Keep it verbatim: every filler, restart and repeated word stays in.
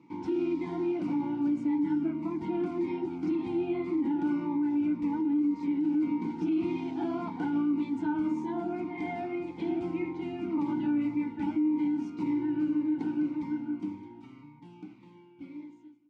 T W O is a number for tuning. D and O where you're going to. T O O means also or very if you're too old or if your friend is too.